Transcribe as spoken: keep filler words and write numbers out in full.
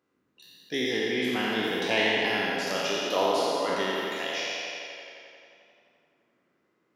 These are used mainly for tagging animals such as dogs for identification.